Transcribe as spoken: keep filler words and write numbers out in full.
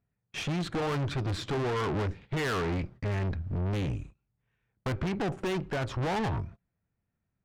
She's going to the store with Harry and me. But people think that's wrong.